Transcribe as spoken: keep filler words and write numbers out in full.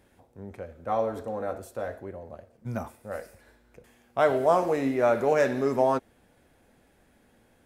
Okay, dollars going out the stack we don't like. No. Right. Okay. All right, well, why don't we uh, go ahead and move on.